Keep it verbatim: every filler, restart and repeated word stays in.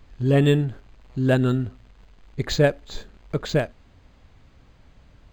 Lenin, Lennon, accept, accept.